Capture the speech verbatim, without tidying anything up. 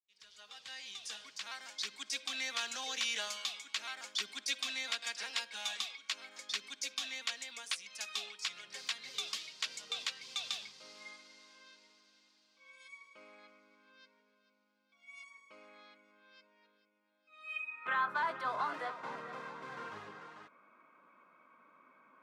Zvekuti kune vanorira, zvekuti kune vakatanga kare, zvekuti kune vane mazita kuti notamba nei. Bravado on the